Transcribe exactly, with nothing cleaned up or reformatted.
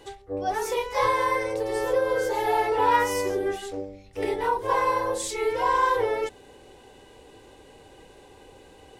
Você tantos dos abraços que não vão chegar.